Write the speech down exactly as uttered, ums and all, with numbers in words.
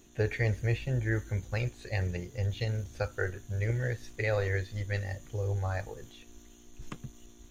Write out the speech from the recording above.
The transmission drew complaints and the engine suffered numerous failures even at low mileage.